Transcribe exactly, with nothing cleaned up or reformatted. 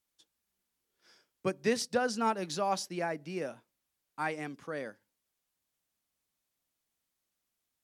But this does not exhaust the idea, I am prayer.